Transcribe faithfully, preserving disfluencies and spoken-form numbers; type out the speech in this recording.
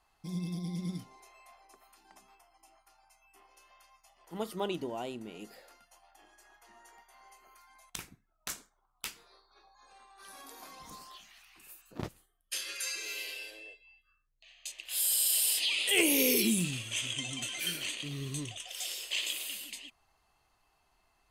How much money do I make?